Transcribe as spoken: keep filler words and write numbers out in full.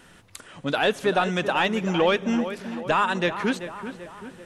Und als wir dann mit einigen Leuten da an der Küste